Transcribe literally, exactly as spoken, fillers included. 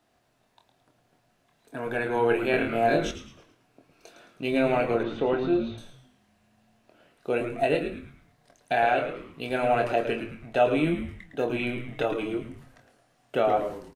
And we're going to go over here to manage. You're going to want to go to sources, go to edit, add. You're going to want to type in w w w dot